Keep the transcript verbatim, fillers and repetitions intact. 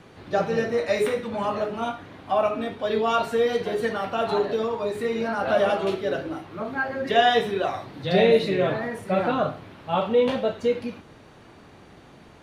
जाते जाते ऐसे ही तुम वहाँ रखना और अपने परिवार से जैसे नाता जोड़ते हो वैसे ही नाता यहाँ जोड़ के रखना। जय श्री राम। जय श्री राम। काका आपने ना बच्चे की